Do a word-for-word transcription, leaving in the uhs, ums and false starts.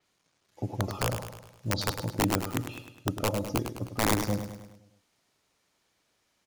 Au contraire, dans certains pays d'Afrique, de parenté à peu raison.